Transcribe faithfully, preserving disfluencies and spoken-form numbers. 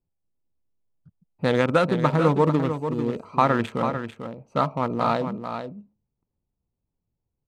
يعني الغردقة بتبقى حلوة برضو بس حر شوية، صح ولا عادي؟